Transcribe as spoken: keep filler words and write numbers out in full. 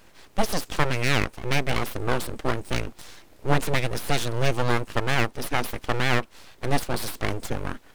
This is coming out. Maybe that's the most important thing. Once you make a decision, leave alone, come out. This has to come out, and this was a brain tumor.